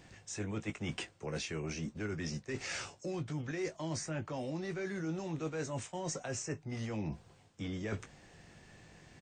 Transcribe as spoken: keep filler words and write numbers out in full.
C'est le mot technique pour la chirurgie de l'obésité, ont doublé en cinq ans. On évalue le nombre d'obèses en France à sept millions. Il y a